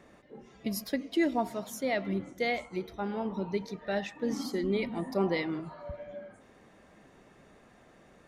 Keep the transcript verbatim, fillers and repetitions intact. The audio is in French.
Une structure renforcée abritait les trois membres d'équipage positionnés en tandem.